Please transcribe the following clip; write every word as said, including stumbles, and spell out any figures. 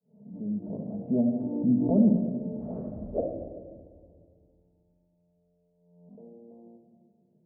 de información disponible.